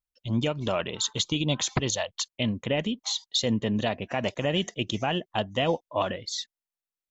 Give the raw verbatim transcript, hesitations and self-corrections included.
en lloc d'hores estiguin expressats en crèdits, s'entendrà que cada crèdit equival a deu hores.